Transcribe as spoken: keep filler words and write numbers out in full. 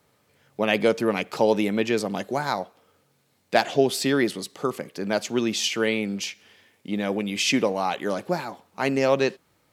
When I go through and I cull the images, I'm like, wow, that whole series was perfect. And that's really strange. You know, when you shoot a lot, you're like, wow, I nailed it.